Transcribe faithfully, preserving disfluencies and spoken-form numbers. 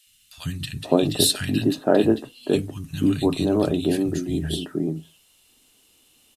Pointed, Pointed, he decided, he decided that he would never, he would again, never again believe in dreams.